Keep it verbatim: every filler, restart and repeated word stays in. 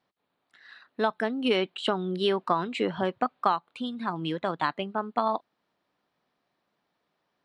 落緊雨仲要趕住去北角天后廟道打乒乓波